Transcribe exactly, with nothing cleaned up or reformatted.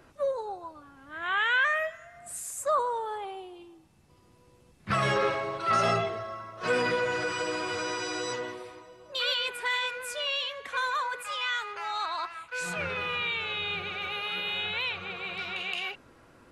万岁！你曾亲口将我是。